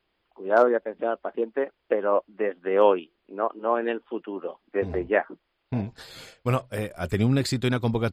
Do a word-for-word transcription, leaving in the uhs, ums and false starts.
cuidado y atención al paciente, pero desde hoy, no no en el futuro, desde mm. ya. Mm. Bueno, eh, ha tenido un éxito y una convocatoria